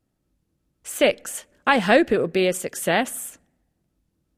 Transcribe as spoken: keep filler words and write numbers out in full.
six. I hope it will be a success.